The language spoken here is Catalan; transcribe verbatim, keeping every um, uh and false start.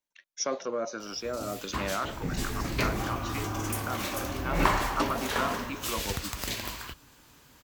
Sol trobar-se associada a altres minerals com el calcita, calcit, titani, molibdènam, apatita i flogopita.